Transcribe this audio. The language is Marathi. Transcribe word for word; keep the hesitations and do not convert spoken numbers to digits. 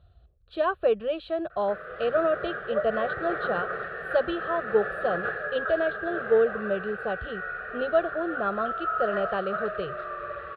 च्या federation of aeronautic इंटरनॅशनलच्या Sabiha Gokcen international gold मेडलसाठी निवड होऊन नामांकित करण्यात आले होते.